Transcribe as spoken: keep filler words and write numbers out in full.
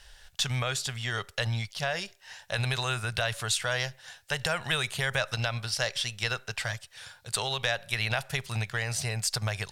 to most of Europe and U K, and the middle of the day for Australia. They don't really care about the numbers they actually get at the track. It's all about getting enough people in the grandstands to make it